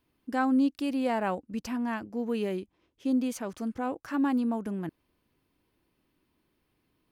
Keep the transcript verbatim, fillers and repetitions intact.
गावनि केरियारआव बिथाङा गुबैयै हिन्दी सावथुनफ्राव खामानि मावदोंमोन।